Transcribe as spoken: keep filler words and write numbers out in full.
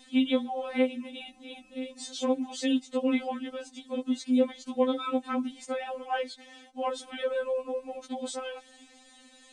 Som selv stående i oljevæstig og beskier med store kampe i Israel undervejs, hvor der selvfølgelig har været nogle store sejre.